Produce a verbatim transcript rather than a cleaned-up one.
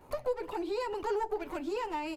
ก็กูเป็นคนเหี้ยมึงก็รู้ว่ากูเป็นคนเหี้ยไง